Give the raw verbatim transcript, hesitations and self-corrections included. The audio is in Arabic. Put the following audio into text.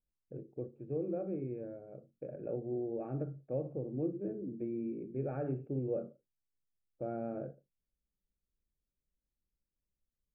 الكورتيزول ده بي... لو عندك توتر مزمن بي... بيبقى عالي طول الوقت. ف